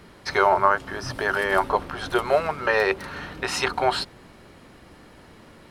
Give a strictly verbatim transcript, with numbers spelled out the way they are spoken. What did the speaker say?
Parce qu'on aurait pu espérer encore plus de monde, mais les circonstances